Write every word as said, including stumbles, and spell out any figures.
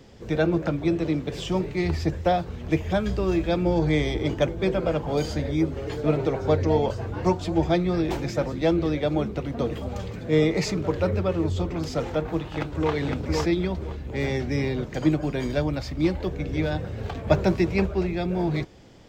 Enterarnos también de la inversión que se está dejando, digamos, eh, en carpeta para poder seguir durante los cuatro próximos años de, desarrollando, digamos, el territorio. Eh, es importante para nosotros resaltar, por ejemplo, el diseño eh, del camino Puranilago Nacimiento, que lleva bastante tiempo, digamos,